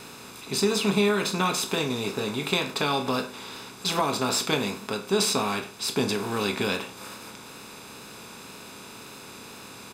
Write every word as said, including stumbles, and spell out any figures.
You see this one here? It's not spinning anything. You can't tell, but this rod's not spinning. But this side spins it really good.